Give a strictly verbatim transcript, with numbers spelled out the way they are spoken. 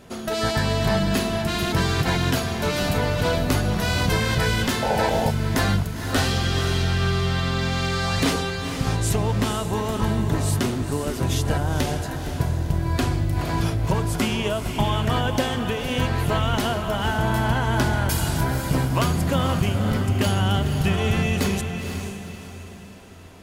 Sog mal, warum bist du in so Stadt? Hat's dir auf einmal dein Weg verraten? Was kein Wind gab,